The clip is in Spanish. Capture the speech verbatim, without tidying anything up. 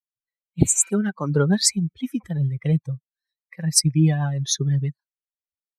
Existía una controversia implícita en el decreto, que residía en su brevedad.